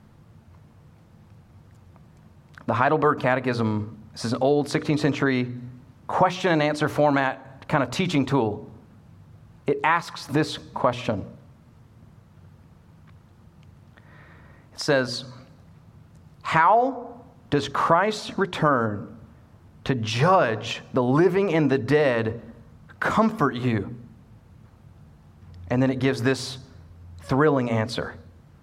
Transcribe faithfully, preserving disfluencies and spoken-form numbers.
The Heidelberg Catechism, this is an old sixteenth century question and answer format kind of teaching tool. It asks this question. It says, how does Christ return to judge the living and the dead comfort you? And then it gives this thrilling answer.